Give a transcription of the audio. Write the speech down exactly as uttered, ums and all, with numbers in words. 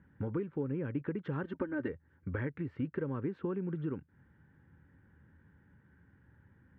Mobile போனை அடிக்கடி charge பண்ணாத, பேட்டரி சீக்கிரமாவே சோலி முடிஞ்சிரும்.